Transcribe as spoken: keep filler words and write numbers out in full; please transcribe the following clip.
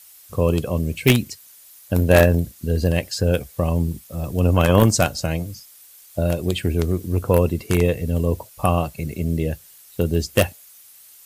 recorded on retreat, and then there's an excerpt from uh, one of my own satsangs, uh, which was re recorded here in a local park in India. So there's def